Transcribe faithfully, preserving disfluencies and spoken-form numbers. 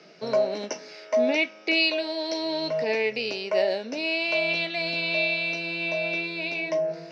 ಮೆಟ್ಟಿಲು ಕಡಿದ ಮೇಲೆ